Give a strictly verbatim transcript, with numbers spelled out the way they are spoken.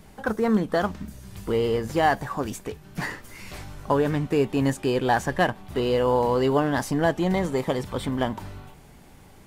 La cartilla militar, pues ya te jodiste. Obviamente tienes que irla a sacar, pero de igual manera, si no la tienes, deja el espacio en blanco.